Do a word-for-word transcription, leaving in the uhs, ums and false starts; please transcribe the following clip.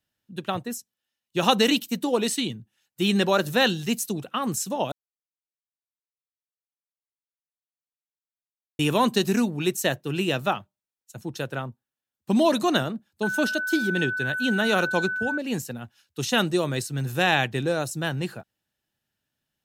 Duplantis. Jag hade riktigt dålig syn. Det innebar ett väldigt stort ansvar. Det var inte ett roligt sätt att leva. Sen fortsätter han. På morgonen, de första tio minuterna innan jag hade tagit på mig linserna, då kände jag mig som en värdelös människa.